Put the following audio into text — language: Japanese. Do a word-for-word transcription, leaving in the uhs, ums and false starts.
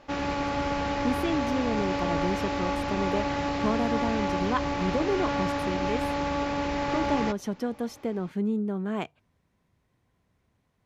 にせんじゅうよねんから現職を務めで、トーラルラウンジにはにどめのご出演です。今回の所長としての赴任の前、